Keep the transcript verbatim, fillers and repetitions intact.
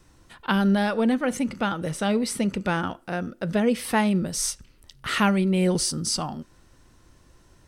And uh, whenever I think about this, I always think about um, a very famous Harry Nilsson song.